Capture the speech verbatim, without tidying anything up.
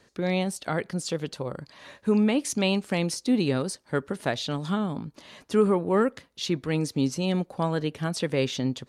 experienced art conservator who makes Mainframe Studios her professional home. Through her work, she brings museum-quality conservation to